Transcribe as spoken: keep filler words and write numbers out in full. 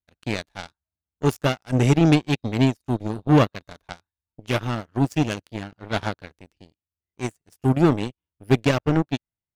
किया था। उसका अंधेरी में एक मिनी स्टूडियो हुआ करता था जहां रूसी लड़कियां रहा करती थीं। इस स्टूडियो में विज्ञापनों की